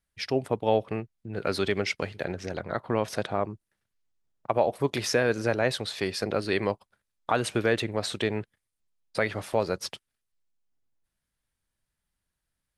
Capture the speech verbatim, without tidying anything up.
Strom verbrauchen, ne, also dementsprechend eine sehr lange Akkulaufzeit haben, aber auch wirklich sehr, sehr leistungsfähig sind, also eben auch alles bewältigen, was du denen, sage ich mal, vorsetzt.